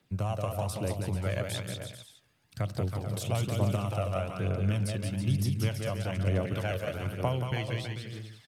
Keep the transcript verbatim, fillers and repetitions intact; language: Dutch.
Data vastleggen voor bij apps. Gaat het over het ontsluiten van data uit de mensen die niet werkzaam zijn bij jouw bedrijf uit een Power P C.